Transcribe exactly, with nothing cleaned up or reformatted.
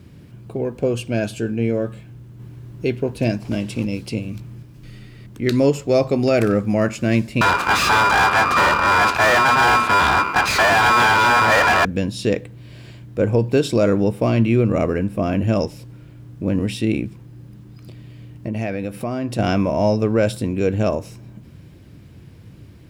Corps Postmaster, New York, April tenth, nineteen eighteen. Your most welcome letter of March nineteenth. I've been sick, but hope this letter will find you and Robert in fine health when received, and having a fine time, all the rest in good health.